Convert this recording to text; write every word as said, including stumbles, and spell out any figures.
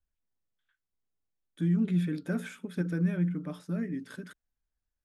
De Jong, il fait le taf, je trouve, cette année avec le Barça. Il est très, très...